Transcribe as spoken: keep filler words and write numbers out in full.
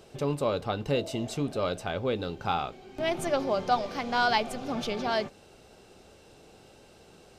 种族的团体亲手做的彩绘软壳。因为这个活动，我看到来自不同学校的